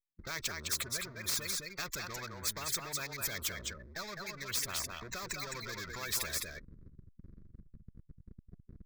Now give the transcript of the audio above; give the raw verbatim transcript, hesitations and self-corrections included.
Manufacturing is committed to safe, ethical, and responsible manufacturing. Elevate your style without the elevated price tag.